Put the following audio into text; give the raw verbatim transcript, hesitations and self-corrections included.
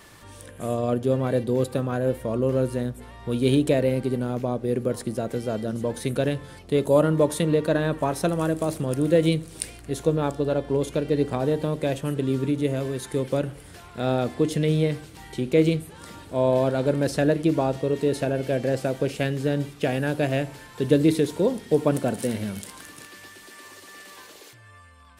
और जो हमारे दोस्त हैं, हमारे फॉलोअर्स हैं, वो यही कह रहे हैं कि जनाब आप एयरबड्स की ज़्यादा से ज़्यादा अनबॉक्सिंग करें। तो एक और अनबॉक्सिंग लेकर आए हैं, पार्सल हमारे पास मौजूद है जी। इसको मैं आपको ज़रा क्लोज़ करके दिखा देता हूँ। कैश ऑन डिलीवरी जो है वो इसके ऊपर कुछ नहीं है, ठीक है जी। और अगर मैं सेलर की बात करूँ तो ये सेलर का एड्रेस आपको शेंजन चाइना का है। तो जल्दी से इसको ओपन करते हैं हम।